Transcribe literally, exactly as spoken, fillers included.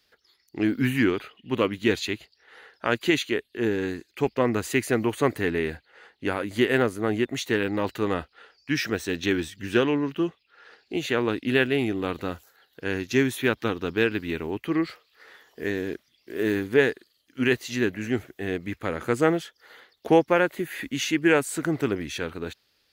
e, üzüyor. Bu da bir gerçek. Yani keşke e, toplamda seksen doksan T L'ye ya en azından yetmiş T L'nin altına düşmese ceviz güzel olurdu. İnşallah ilerleyen yıllarda e, ceviz fiyatları da belirli bir yere oturur. E, e, ve üretici de düzgün e, bir para kazanır. Kooperatif işi biraz sıkıntılı bir iş arkadaşlar.